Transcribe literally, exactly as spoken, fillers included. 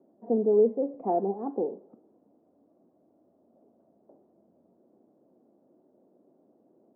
Some delicious caramel apples.